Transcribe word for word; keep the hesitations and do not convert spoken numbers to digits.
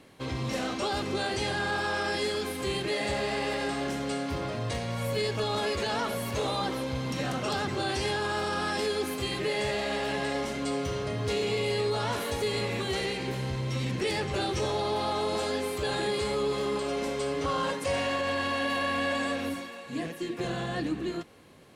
Я поклоняюсь Тебе, Святой Господь, я поклоняюсь Тебе, милостивый, и пред Тобой стою, Отец, я Тебя люблю.